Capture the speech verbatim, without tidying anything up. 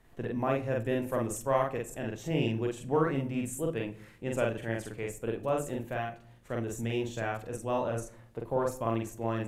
that it might have been from the sprockets and the chain, which were indeed slipping inside the transfer case, but it was in fact from this main shaft, as well as the corresponding splines